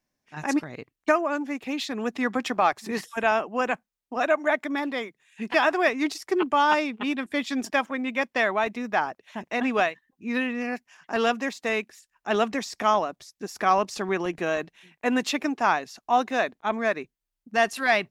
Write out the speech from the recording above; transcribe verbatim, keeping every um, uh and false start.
That's I mean, great. Go on vacation with your Butcher Box is what uh, what what I'm recommending. Yeah, other way, you're just going to buy meat and fish and stuff when you get there. Why do that? Anyway, you, I love their steaks. I love their scallops. The scallops are really good. And the chicken thighs, all good. I'm ready. That's right.